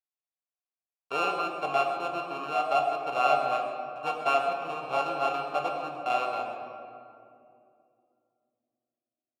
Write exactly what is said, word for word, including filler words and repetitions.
ਇਹ ਵੀ ਤਮਾਕੂ ਦੀ ਪੀੜੀਆਂ ਦਾ ਇਤਰਾਜ਼ ਹੈ ਜੋ ਪਾਠਕ ਨੂੰ ਹੌਲੀ ਹੌਲੀ ਸਬਕ ਦਿੰਦਾ ਹੈ।